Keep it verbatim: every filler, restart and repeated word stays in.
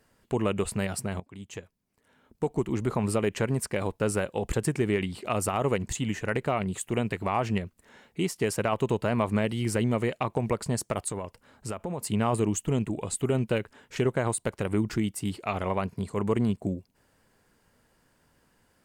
podle dost nejasného klíče. Pokud už bychom vzali Černického teze o přecitlivělých a zároveň příliš radikálních studentech vážně, jistě se dá toto téma v médiích zajímavě a komplexně zpracovat za pomocí názorů studentů a studentek, širokého spektra vyučujících a relevantních odborníků.